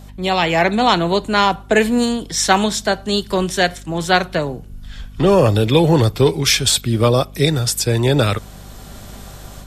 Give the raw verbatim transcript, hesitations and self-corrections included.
Měla Jarmila Novotná první samostatný koncert v Mozarteu. No a nedlouho na to už zpívala i na scéně Národního.